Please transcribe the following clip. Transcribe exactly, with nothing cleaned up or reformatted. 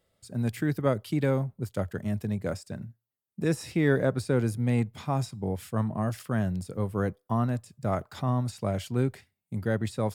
and the truth about keto with Doctor Anthony Gustin. This here episode is made possible from our friends over at onnit.com slash Luke. You can grab yourself